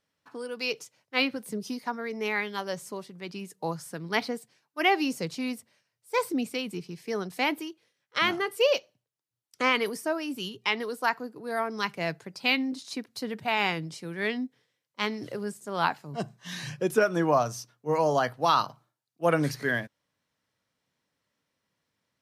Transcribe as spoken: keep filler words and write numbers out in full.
a little bit, maybe put some cucumber in there and other sorted veggies or some lettuce, whatever you so choose. Sesame seeds if you're feeling fancy, and no. that's it. And it was so easy, and it was like we were on like a pretend trip to Japan, children, and it was delightful. It certainly was. We're all like, wow, what an experience.